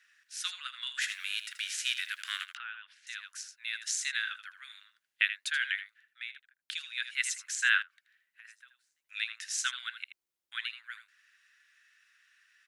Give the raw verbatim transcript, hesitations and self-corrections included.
Sola motioned me to be seated upon a pile of silks near the center of the room, and turning, made a peculiar hissing sound, as though signaling to someone in the adjoining room.